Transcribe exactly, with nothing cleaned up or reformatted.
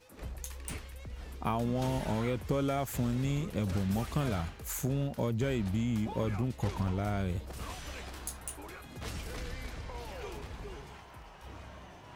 Àwọn ọ̀rẹ́ Tọ́lá fún ní ẹ̀bùn mọ́kànlá fún ọjọ́ ìbí ọdún kọkànlá rẹ̀.